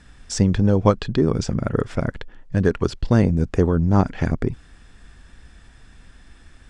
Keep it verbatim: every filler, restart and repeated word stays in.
seemed to know what to do, as a matter of fact, and it was plain that they were not happy.